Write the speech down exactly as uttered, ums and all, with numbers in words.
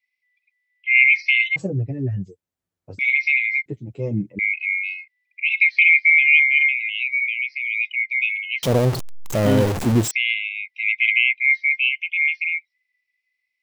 حسب المكان اللي هانزله، بس في مكان شرعي إمم. فتيجي